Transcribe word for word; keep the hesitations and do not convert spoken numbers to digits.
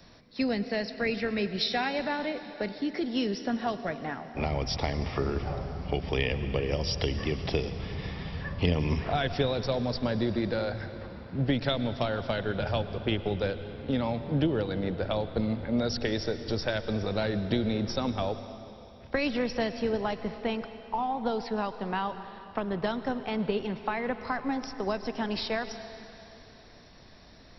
Hewen says Frazier may be shy about it, but he could use some help right now. Now it's time for hopefully everybody else to give to him. I feel it's almost my duty to become a firefighter to help the people that, you know, do really need the help. And in this case, it just happens that I do need some help. Frazier says he would like to thank all those who helped him out, from the Duncombe and Dayton Fire Departments, the Webster County Sheriff's